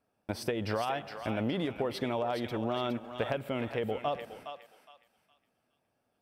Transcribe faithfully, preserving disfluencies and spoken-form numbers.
Stay dry, and the media port is going to allow you to run the headphone cable up